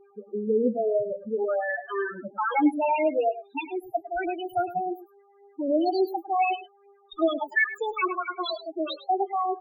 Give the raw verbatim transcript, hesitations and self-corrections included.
label your um, the bottoms there with campus support of your courses, community support, and the top two kind of aspects you can make physical,